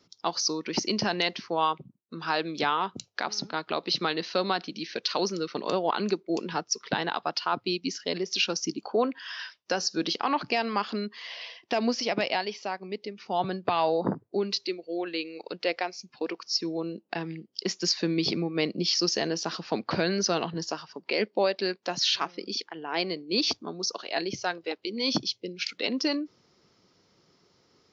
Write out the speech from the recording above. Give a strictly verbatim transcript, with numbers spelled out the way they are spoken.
auch so durchs Internet vor einem halben Jahr gab es sogar, glaube ich, mal eine Firma, die die für Tausende von Euro angeboten hat, so kleine Avatar-Babys realistisch aus Silikon. Das würde ich auch noch gern machen. Da muss ich aber ehrlich sagen, mit dem Formenbau und dem Rohling und der ganzen Produktion ähm, ist es für mich im Moment nicht so sehr eine Sache vom Können, sondern auch eine Sache vom Geldbeutel. Das schaffe ich alleine nicht. Man muss auch ehrlich sagen, wer bin ich? Ich bin Studentin.